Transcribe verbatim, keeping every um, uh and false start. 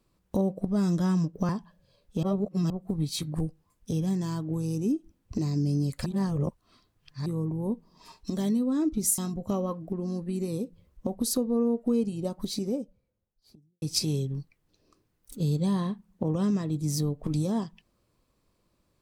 okuba ng'amukwa yaba bukuma bukuba ekigu era n'agwa eri n'amenyeka. Olwo nga ne Wampisi ambuka waggulu mu bire okusobola okweriira ku kire ekyeru, era olwamaliriza okulya